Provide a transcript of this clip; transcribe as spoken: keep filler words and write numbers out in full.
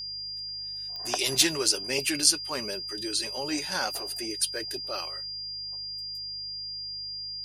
The engine was a major disappointment, producing only half of the expected power.